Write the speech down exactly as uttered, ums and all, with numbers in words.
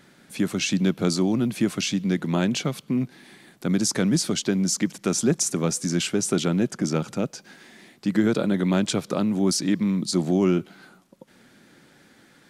Vier verschiedene Personen, vier verschiedene Gemeinschaften. Damit es kein Missverständnis gibt, das Letzte, was diese Schwester Jeanette gesagt hat, die gehört einer Gemeinschaft an, wo es eben sowohl